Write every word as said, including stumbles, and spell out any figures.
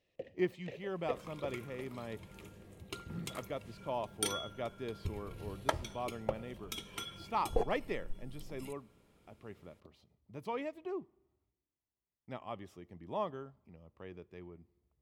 If you hear about somebody, hey, my, I've got this cough, or I've got this, or or this is bothering my neighbor, stop right there and just say, Lord, I pray for that person. That's all you have to do. Now, obviously, it can be longer. You know, I pray that they would